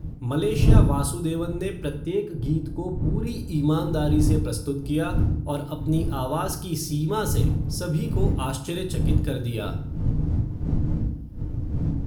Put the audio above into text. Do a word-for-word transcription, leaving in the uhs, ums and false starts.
Malaysia Vasudevan ने प्रत्येक गीत को पूरी ईमानदारी से प्रस्तुत किया और अपनी आवाज़ की सीमा से सभी को आश्चर्यचकित कर दिया।